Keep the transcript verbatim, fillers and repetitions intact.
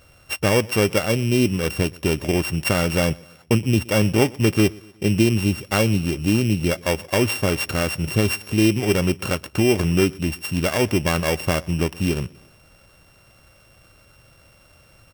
Stout sollte ein Nebeneffekt der großen Zahl sein und nicht ein Druckmittel, in dem sich einige wenige auf Ausfallstraßen festkleben oder mit Traktoren möglichst viele Autobahnauffahrten blockieren.